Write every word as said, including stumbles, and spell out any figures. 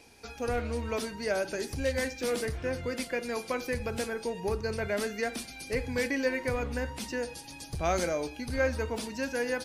थोड़ा noob lobby भी आया था, इसलिए गाइस चलो देखते हैं। कोई दिक्कत नहीं। ऊपर से एक बंदा मेरे को बहुत गंदा डैमेज दिया। एक मेडी लेने के बाद मैं पीछे भाग रहा हूँ, क्योंकि गाइस देखो मुझे चाहिए